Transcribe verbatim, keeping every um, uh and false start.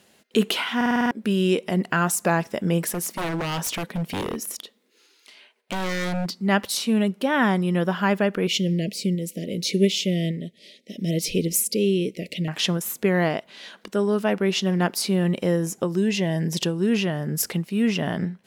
it can be an aspect that makes us feel lost or confused. And Neptune, again, you know, the high vibration of Neptune is that intuition, that meditative state, that connection with spirit. But the low vibration of Neptune is illusions, delusions, confusion.